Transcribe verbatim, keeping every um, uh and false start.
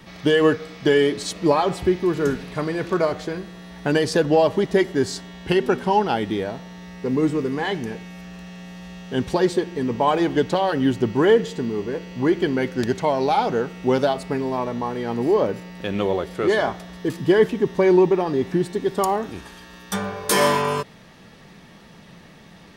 They were, they, loudspeakers are coming into production, and they said, well, if we take this paper cone idea that moves with a magnet and place it in the body of a guitar and use the bridge to move it, we can make the guitar louder without spending a lot of money on the wood. And no electricity. Yeah. If, Gary, if you could play a little bit on the acoustic guitar. Mm.